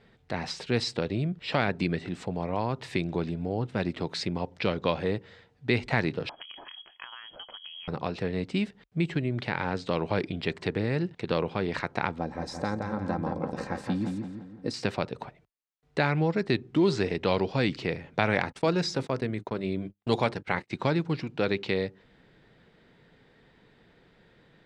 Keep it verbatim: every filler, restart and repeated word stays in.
دسترس داریم شاید دیمتیل فومارات، فینگولیمود و ریتوکسیماب جایگاه بهتری داشت. آلترناتیو میتونیم که از داروهای اینجکتبل که داروهای خط اول هستند هم در موارد خفیف استفاده کنیم. در مورد دوز داروهایی که برای اطفال استفاده میکنیم نکات پرکتیکالی وجود داره که